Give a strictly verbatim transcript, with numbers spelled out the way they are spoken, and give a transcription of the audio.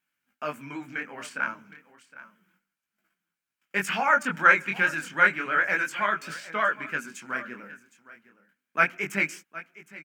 of movement or sound. It's hard to break because it's regular, and it's hard to start because it's regular. Like it takes, like it takes